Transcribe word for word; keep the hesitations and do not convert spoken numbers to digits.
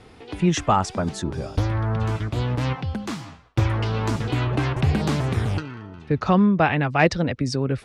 Viel Spaß beim Zuhören. Willkommen bei einer weiteren Episode